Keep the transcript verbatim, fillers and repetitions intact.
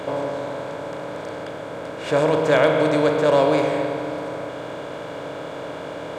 شهر التعبد والتراويح،